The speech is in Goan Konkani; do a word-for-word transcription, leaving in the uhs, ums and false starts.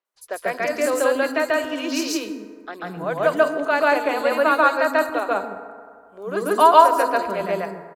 सकाळच्या सवलतीत इल्लीशी आणि व्हडलो उपकार केले वरी वागतात तुका म्हणूनच ऑफ जाता केलेल्या